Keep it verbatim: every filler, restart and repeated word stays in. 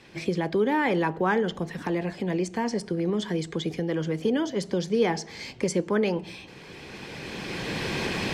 Legislatura en la cual los concejales regionalistas estuvimos a disposición de los vecinos. Estos días que se ponen